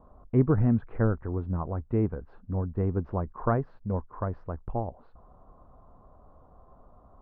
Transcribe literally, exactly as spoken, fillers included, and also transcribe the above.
Abraham's character was not like David's, nor David's like Christ's, nor Christ like Paul's.